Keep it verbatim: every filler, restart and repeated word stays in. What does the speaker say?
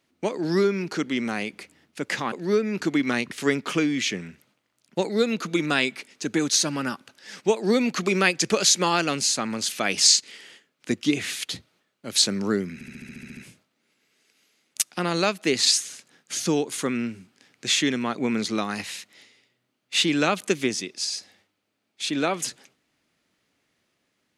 What room could we make for kindness? What room could we make for inclusion? What room could we make to build someone up? What room could we make to put a smile on someone's face? The gift of some room. And I love this thought from the Shunammite woman's life. She loved the visits. She loved